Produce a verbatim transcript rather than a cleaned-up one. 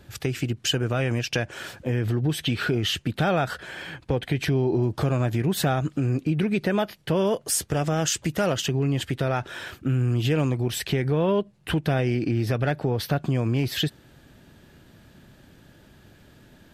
w tej chwili przebywają jeszcze w lubuskich szpitalach po odkryciu koronawirusa. I drugi temat to sprawa szpitala, szczególnie szpitala zielonogórskiego. Tutaj zabrakło ostatnio miejsc.